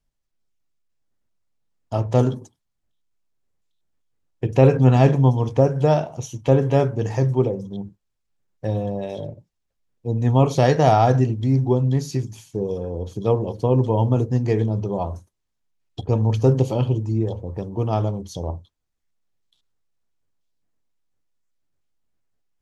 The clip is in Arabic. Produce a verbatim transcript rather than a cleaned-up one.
التالت. التالت من هجمة مرتدة، أصل التالت ده بنحبه لأنه آه نيمار ساعتها عادل بيه جوان ميسي في في دوري الأبطال، وبقى هما الاتنين جايبين قد بعض، وكان مرتدة في آخر دقيقة، فكان جون عالمي بصراحة.